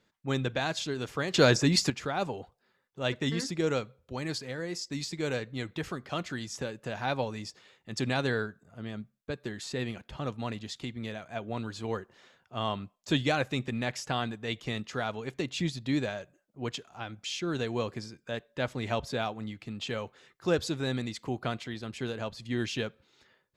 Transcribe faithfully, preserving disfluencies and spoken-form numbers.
when The Bachelor, the franchise, they used to travel. Like they mm-hmm. used to go to Buenos Aires. They used to go to, you know, different countries to, to have all these. And so now they're, I mean, I bet they're saving a ton of money just keeping it at, at one resort. Um, so you got to think the next time that they can travel, if they choose to do that, which I'm sure they will, because that definitely helps out when you can show clips of them in these cool countries. I'm sure that helps viewership.